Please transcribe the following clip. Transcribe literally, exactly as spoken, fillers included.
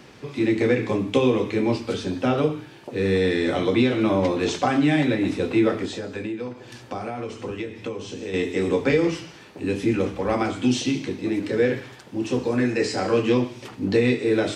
Tiene que ver con todo lo que hemos presentado eh, al Gobierno de España en la iniciativa que se ha tenido para los proyectos eh, europeos, es decir, los programas D U S I, que tienen que ver mucho con el desarrollo de eh, las